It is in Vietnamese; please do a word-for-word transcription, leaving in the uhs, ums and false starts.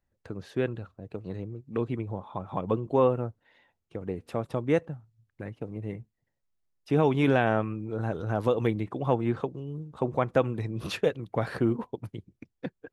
thường xuyên được đấy, kiểu như thế mình, đôi khi mình hỏi hỏi hỏi bâng quơ thôi, kiểu để cho cho biết thôi. Đấy kiểu như thế, chứ hầu như là là là vợ mình thì cũng hầu như không không quan tâm đến chuyện quá khứ của mình.